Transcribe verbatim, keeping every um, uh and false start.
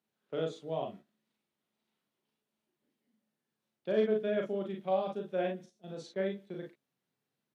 Verse one. David therefore departed thence and escaped to the